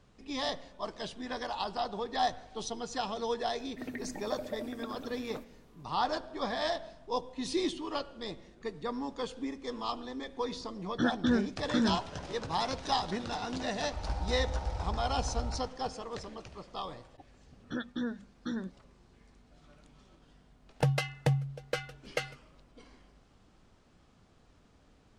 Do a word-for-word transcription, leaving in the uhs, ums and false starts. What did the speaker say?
की है और कश्मीर अगर आजाद हो जाए तो समस्या हल हो जाएगी, इस गलत फहमी में मत रहिए। भारत जो है वो किसी सूरत में कि जम्मू कश्मीर के मामले में कोई समझौता नहीं करेगा, ये भारत का अभिन्न अंग है, ये हमारा संसद का सर्वसम्मत प्रस्ताव है।